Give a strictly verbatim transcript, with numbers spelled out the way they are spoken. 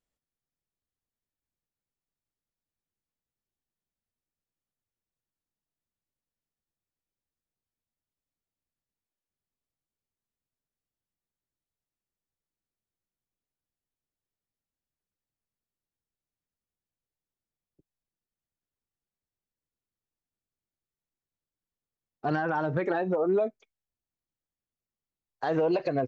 انا على فكره عايز اقول لك عايز اقول لك انا